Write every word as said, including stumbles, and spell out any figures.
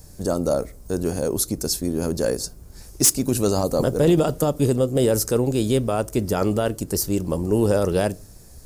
जानदार जो है उसकी तस्वीर जो है जायज़। इसकी कुछ वजाहत आप? मैं पहली बात तो आपकी खिदमत में अर्ज़ करूँ कि ये बात कि जानदार की तस्वीर ममनू है और गैर